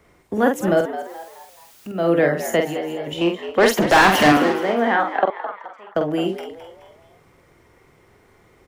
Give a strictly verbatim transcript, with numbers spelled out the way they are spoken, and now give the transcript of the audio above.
Let's mo- motor, said Yuji. Where's the bathroom? The leak.